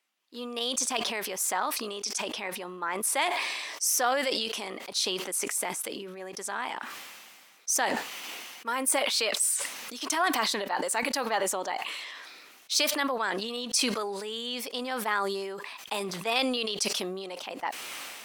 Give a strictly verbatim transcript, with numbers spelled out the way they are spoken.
You need to take care of yourself. You need to take care of your mindset so that you can achieve the success that you really desire. So, mindset shifts. You can tell I'm passionate about this. I could talk about this all day. Shift number one, you need to believe in your value, and then you need to communicate that.